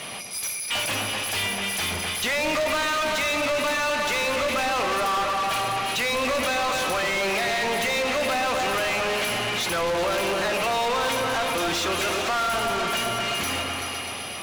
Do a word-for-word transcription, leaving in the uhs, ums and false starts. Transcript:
Jingle bell, jingle bell, jingle bell rock. Jingle bells swing and jingle bells ring. Snowing and blowing, bushels of fun.